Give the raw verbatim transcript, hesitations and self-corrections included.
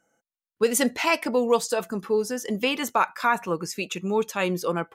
With its impeccable roster of composers, Invader's back catalogue is featured more times on our